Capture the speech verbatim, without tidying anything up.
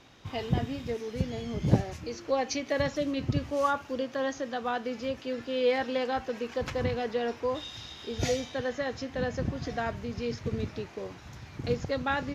फैलना भी ज़रूरी नहीं होता है। इसको अच्छी तरह से मिट्टी को आप पूरी तरह से दबा दीजिए, क्योंकि एयर लेगा तो दिक्कत करेगा जड़ को, इसलिए इस तरह से अच्छी तरह से कुछ दाब दीजिए इसको, मिट्टी को। इसके बाद